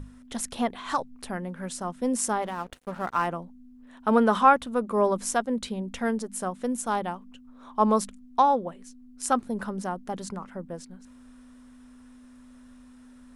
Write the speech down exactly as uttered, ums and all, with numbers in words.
just can't help turning herself inside out for her idol. And when the heart of a girl of seventeen turns itself inside out, almost always something comes out that is not her business.